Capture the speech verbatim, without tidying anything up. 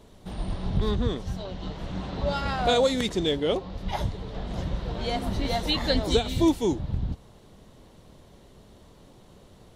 Mm-hmm. Wow. Hey, what are you eating there, girl? Yes, yes. We continue. Is that fufu?